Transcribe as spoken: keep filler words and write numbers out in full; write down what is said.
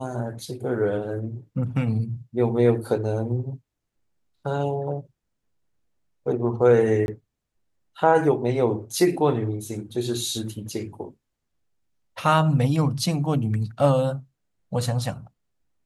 啊，这个人嗯哼，有没有可能，他会不会，他有没有见过女明星，就是实体见过？他没有见过女明，呃，我想想，